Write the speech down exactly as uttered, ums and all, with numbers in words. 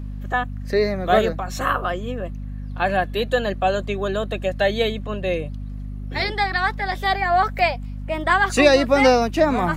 ¿Está? Sí, me acuerdo. Vaya, pasaba allí, ve. Al ratito en el palo tiguelote que está allí, allí donde... Ahí donde grabaste la serie vos que, que andabas sí, con... Sí, allí donde Don Chema.